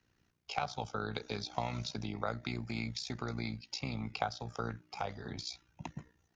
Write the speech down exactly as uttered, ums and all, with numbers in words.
Castleford is home to the Rugby League Super League team Castleford Tigers.